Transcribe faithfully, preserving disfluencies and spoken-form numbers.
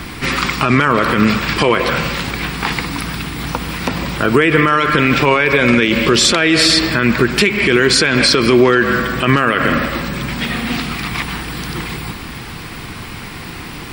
American poet. A great American poet in the precise and particular sense of the word American.